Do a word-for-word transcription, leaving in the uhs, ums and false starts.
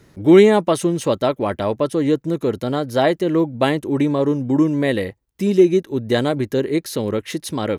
गुळयां पासून स्वताक वाटावपाचो यत्न करतना जायते लोक बांयत उडी मारून बुडून मेले, ती लेगीत उद्याना भितर एक संरक्षीत स्मारक.